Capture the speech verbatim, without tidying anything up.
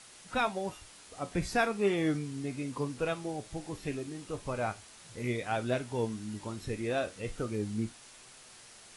buscamos, a pesar de, de que encontramos pocos elementos para eh, hablar con, con seriedad, esto que mi